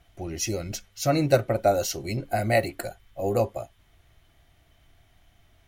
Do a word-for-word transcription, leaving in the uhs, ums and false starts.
posicions són interpretades sovint a Amèrica, Europa.